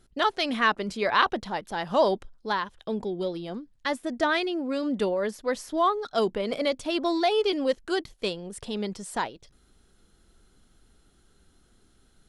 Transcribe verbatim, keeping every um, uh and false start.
"Nothing happened to your appetites, I hope," laughed Uncle William, as the dining room doors were swung open and a table laden with good things came into sight.